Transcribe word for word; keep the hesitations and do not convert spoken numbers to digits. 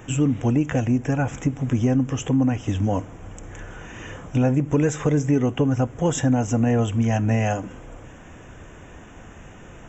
ζουν πολύ καλύτερα αυτοί που πηγαίνουν προς το μοναχισμό. Δηλαδή πολλές φορές διερωτώμεθα πώς ένας νέος, μια νέα